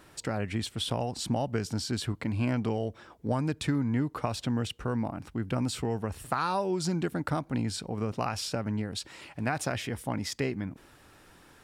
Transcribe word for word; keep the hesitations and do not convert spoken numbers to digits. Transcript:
strategies for small businesses who can handle one to two new customers per month. We've done this for over a thousand different companies over the last seven years. And that's actually a funny statement.